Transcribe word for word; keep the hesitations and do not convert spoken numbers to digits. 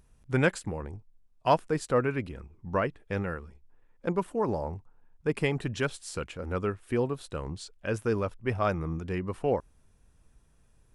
The next morning, off they started again, bright and early, and before long they came to just such another field of stones as they left behind them the day before.